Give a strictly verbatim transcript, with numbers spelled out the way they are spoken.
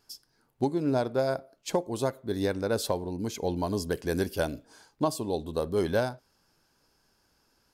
Bugünlerde çok uzak bir yerlere savrulmuş olmanız beklenirken nasıl oldu da böyle?